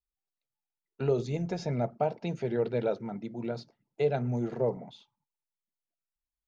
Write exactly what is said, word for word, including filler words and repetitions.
Los dientes en la parte inferior de las mandíbulas eran muy romos.